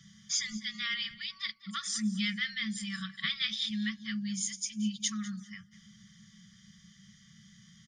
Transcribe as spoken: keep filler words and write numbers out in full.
Sentnariwin d aṣeggad amaziɣ ala kemm a tawizet i d-yeččuren tiṭ.